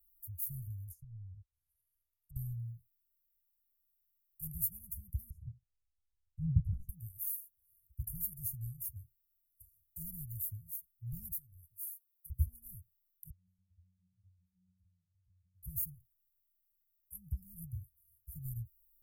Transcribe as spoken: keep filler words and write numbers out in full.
for children and so on. Um, and there's no one to replace him. And because of this, because of this announcement, aid agencies, major ones, are pulling out. Facing unbelievable humanitarian